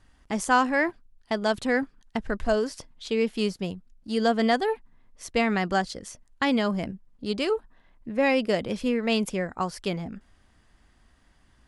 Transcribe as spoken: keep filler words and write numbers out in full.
I saw her. I loved her. I proposed. She refused me. You love another? Spare my blushes. I know him. You do? Very good. If he remains here, I'll skin him.